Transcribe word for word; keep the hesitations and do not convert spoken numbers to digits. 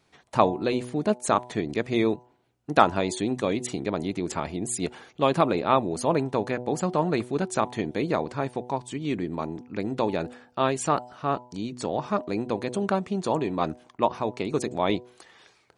投利庫德集團嘅票。但係選舉前嘅民意調查顯示，內塔尼亞胡所領導嘅保守黨利庫德集團比猶太復國主義聯盟領導人艾薩赫爾佐克領導嘅中間偏左聯盟落後幾個席位。